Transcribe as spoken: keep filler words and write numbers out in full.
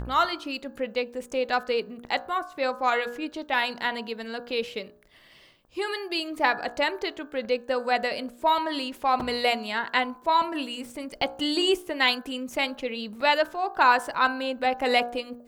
technology to predict the state of the atmosphere for a future time and a given location. Human beings have attempted to predict the weather informally for millennia, and formally since at least the nineteenth century. Weather forecasts are made by collecting